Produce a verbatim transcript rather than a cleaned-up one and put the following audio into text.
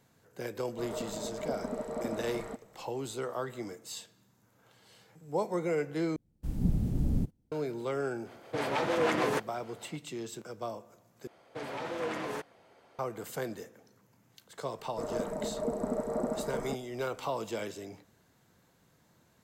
that don't believe Jesus is God, and they pose their arguments. What we're going to do is only learn what the Bible teaches about the, how to defend it. It's called apologetics. It's not meaning you're not apologizing.